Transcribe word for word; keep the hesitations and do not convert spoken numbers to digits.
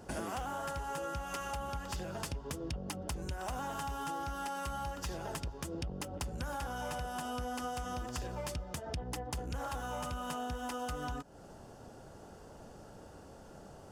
Nacha, nacha, nacha, nacha.